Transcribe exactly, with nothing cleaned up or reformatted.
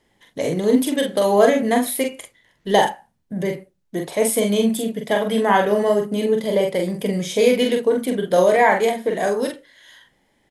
لانه انتي بتدوري بنفسك. لا، بت بتحسي ان انتي بتاخدي معلومة واتنين وتلاتة، يمكن مش هي دي اللي كنتي بتدوري عليها في الاول.